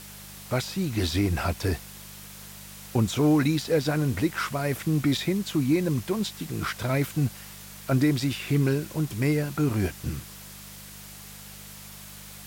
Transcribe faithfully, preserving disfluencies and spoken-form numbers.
was sie gesehen hatte. Und so ließ er seinen Blick schweifen bis hin zu jenem dunstigen Streifen, an dem sich Himmel und Meer berührten.